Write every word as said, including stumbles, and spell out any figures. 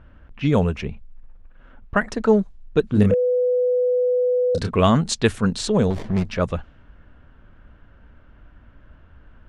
Geology. Practical, but limited. At a glance, different soil from each other.